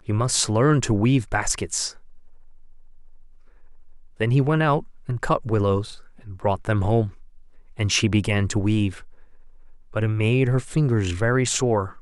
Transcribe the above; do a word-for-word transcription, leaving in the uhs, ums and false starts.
You must learn to weave baskets." Then he went out and cut willows and brought them home, and she began to weave, but it made her fingers very sore,